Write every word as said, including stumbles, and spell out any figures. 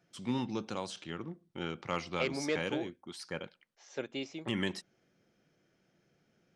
segundo lateral esquerdo, uh, para ajudar é o Sequeira, o Sequeira. Certíssimo. Em momento